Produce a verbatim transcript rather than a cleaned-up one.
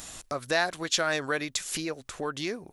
of that which I am ready to feel toward you.